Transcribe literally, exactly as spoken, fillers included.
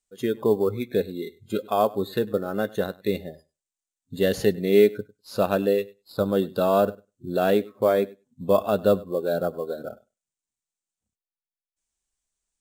बच्चे को वही कहिए जो आप उसे बनाना चाहते हैं, जैसे नेक, साले, समझदार, लाइक फाइक, बाअदब वगैरह वगैरह।